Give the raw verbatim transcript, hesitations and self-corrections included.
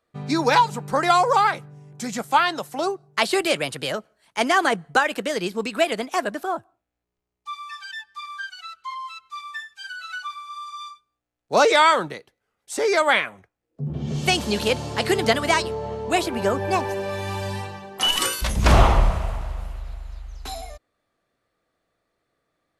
You elves were pretty all right. Did you find the flute? I sure did, Rancher Bill. And now my bardic abilities will be greater than ever before. Well, you earned it. See you around. Thanks, new kid. I couldn't have done it without you. Where should we go next?